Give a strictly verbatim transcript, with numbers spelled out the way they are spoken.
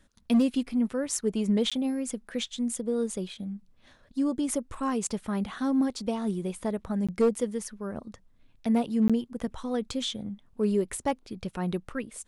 And if you converse with these missionaries of Christian civilization, you will be surprised to find how much value they set upon the goods of this world, and that you meet with a politician where you expected to find a priest.